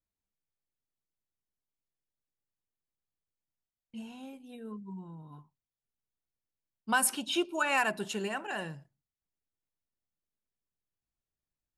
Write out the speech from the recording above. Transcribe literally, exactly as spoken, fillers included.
Sério? Mas que tipo era, tu te lembra?